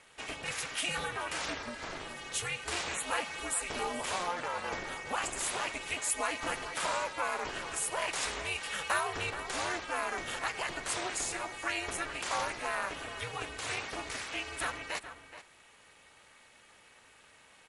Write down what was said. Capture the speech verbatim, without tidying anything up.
It's a killing on them. Treat niggas like pussy, go hard on them. Watch the swagger get swiped like a car bottom. The swag's unique, I don't even worry about them. I got the toy shell frames in the archive. You wouldn't think what the things I'm